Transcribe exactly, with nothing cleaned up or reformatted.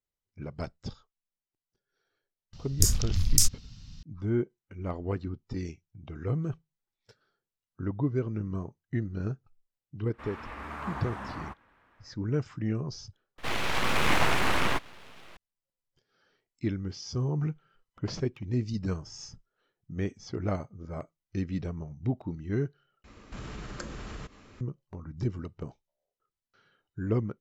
l'abattre. Premier principe de la royauté de l'homme, le gouvernement humain doit être tout entier sous l'influence. Il me semble que c'est une évidence, mais cela va évidemment beaucoup mieux en le développant. L'homme